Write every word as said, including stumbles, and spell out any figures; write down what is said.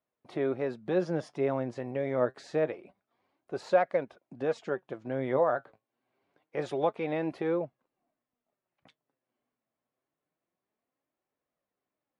to his business dealings in New York City. The second district of New York is looking into